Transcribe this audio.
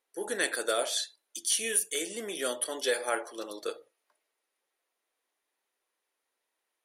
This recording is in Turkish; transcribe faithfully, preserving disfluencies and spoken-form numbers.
Bugüne kadar iki yüz elli milyon ton cevher kullanıldı.